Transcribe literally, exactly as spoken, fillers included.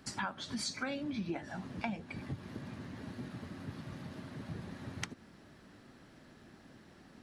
Pouch the strange yellow egg.